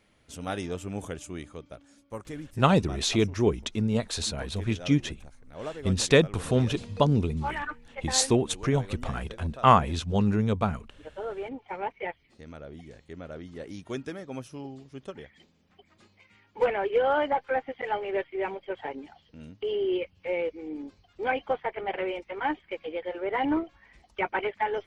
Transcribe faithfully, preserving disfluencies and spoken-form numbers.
Neither is he adroit in the exercise of his duty. Instead performs it bunglingly, his thoughts preoccupied and eyes wandering about. Qué maravilla, qué maravilla. Y cuénteme cómo es su, su historia. Bueno, yo he dado clases en la universidad muchos años mm. y eh, no hay cosa que me reviente más que que llegue el verano, que aparezcan los